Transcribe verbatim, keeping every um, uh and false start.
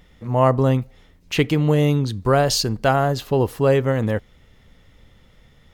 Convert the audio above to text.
marbling chicken wings, breasts, and thighs full of flavor, and they're